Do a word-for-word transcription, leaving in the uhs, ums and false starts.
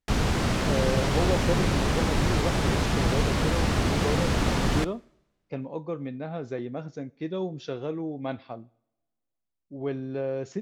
آه، هو ساب المنطقة دي وراح يعيش في غابة كده، وكان له جارة كبيرة كان مؤجر منها زي مخزن كده ومشغله منحل. والست